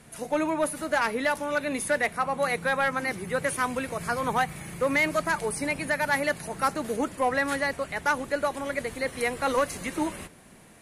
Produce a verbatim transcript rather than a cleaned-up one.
সকলোবোৰ বস্তুটো আহিলে আপোনালোকে নিশ্চয় দেখা পাব একবাৰ মানে ভিডিঅতে চাম বুলি কথাটো নহয় তো মেইন কথা অচিনাকি জায়গাত আহিলে থকাটো বহুত প্ৰবলেম হৈ যায় তো এটা হোটেলটো আপোনালোকে দেখিলে প্ৰিয়ংকা লজ যিটো